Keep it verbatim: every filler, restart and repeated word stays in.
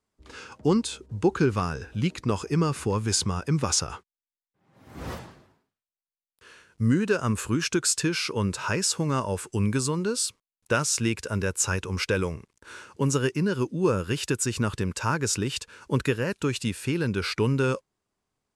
Und Buckelwal liegt noch immer vor Wismar im Wasser. Müde am Frühstückstisch und Heißhunger auf Ungesundes? Das liegt an der Zeitumstellung. Unsere innere Uhr richtet sich nach dem Tageslicht und gerät durch die fehlende Stunde